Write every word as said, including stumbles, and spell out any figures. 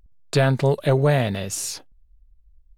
dental awareness,